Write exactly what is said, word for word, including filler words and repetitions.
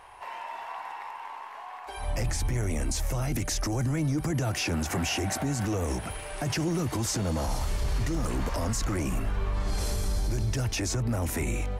Experience five extraordinary new productions from Shakespeare's Globe at your local cinema. Globe on screen. The Duchess of Malfi,